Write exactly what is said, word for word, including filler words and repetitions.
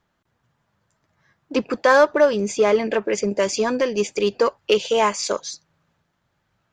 Diputado provincial en representación del distrito Ejea-Sos.